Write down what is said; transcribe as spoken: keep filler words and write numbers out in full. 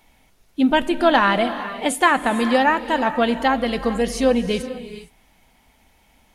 In particolare, è stata migliorata la qualità delle conversioni dei